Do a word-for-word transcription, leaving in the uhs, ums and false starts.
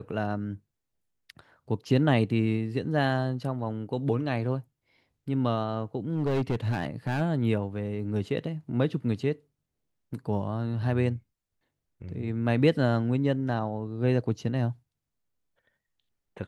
là cuộc chiến này thì diễn ra trong vòng có bốn ngày thôi, nhưng mà cũng gây thiệt hại khá là nhiều về người chết đấy, mấy chục người chết của hai bên. Ừ. Thì mày biết là nguyên nhân nào gây ra cuộc chiến này không? Thực